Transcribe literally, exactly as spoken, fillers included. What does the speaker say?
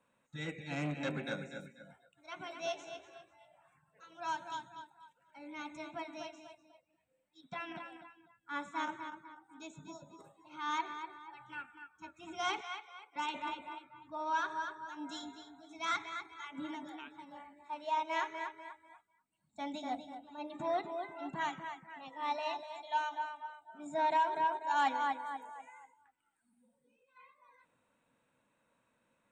State and capital. Andhra Pradesh, Amravati, Arunachal Pradesh, Itamarhi, Assam, Dispur, Bihar, Patna, Chhattisgarh, Raipur, Goa, Panji, Gujarat, Gandhinagar, Haryana, Chandigarh, Manipur, Imphal, Meghalaya, Shillong, Mizoram, all.